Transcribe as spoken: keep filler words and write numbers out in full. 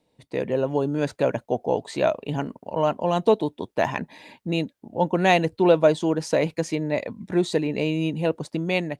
yhteydellä voi myös käydä kokouksia, ihan ollaan, ollaan totuttu tähän, niin onko näin, että tulevaisuudessa ehkä sinne Brysseliin ei niin helposti mennä?